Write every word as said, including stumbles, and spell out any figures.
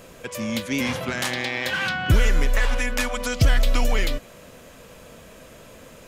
T V's playing. Women, everything to do with the attract the women.